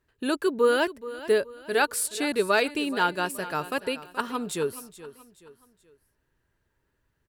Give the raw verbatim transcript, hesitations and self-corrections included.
لُکہٕ بٲتھ تہٕ رقٕص چھِ رِوٲیتی ناگا ثقافتٕکۍ اَہَم جُز۔